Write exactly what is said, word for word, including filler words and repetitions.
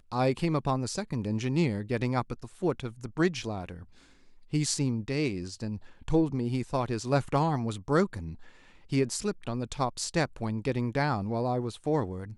I came upon the second engineer getting up at the foot of the bridge ladder. He seemed dazed, and told me he thought his left arm was broken. He had slipped on the top step when getting down while I was forward.